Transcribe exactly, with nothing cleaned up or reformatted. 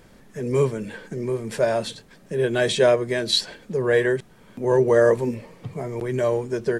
and moving and moving fast. They did a nice job against the Raiders. We're aware of them. I mean, we know that they're